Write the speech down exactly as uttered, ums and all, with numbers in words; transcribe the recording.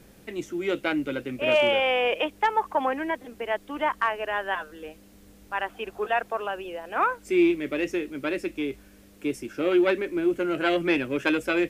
Ni subió tanto la temperatura. Eh, estamos como en una temperatura agradable para circular por la vida, ¿no? Sí, me parece, me parece que, que sí. Yo igual me, me gustan unos grados menos, vos ya lo sabés.